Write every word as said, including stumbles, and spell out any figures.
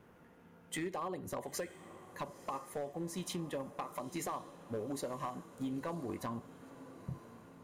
主打零售服飾及百貨公司簽賬百分之三無上限現金回贈。